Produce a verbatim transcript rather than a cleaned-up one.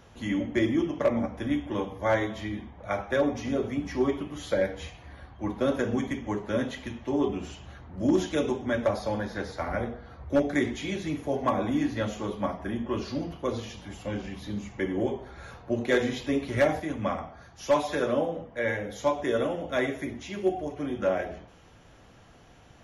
que o período para matrícula vai de até o dia vinte e oito do sete. Portanto, é muito importante que todos busquem a documentação necessária, concretizem e formalizem as suas matrículas junto com as instituições de ensino superior, porque a gente tem que reafirmar, só serão, é, só terão a efetiva oportunidade